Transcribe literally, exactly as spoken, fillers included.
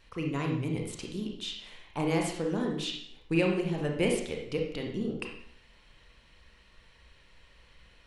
nine minutes to each. And as for lunch, we only have a biscuit dipped in ink.